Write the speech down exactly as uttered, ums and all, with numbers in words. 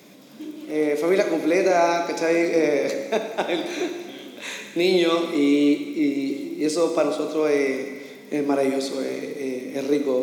Eh, familia completa, ¿cachai? Eh, niños, y, y, y eso para nosotros es, es maravilloso, es, es rico.